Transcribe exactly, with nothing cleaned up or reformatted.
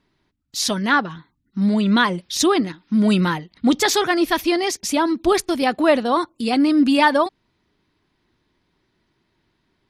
Sonaba muy mal, suena muy mal. Muchas organizaciones se han puesto de acuerdo y han enviado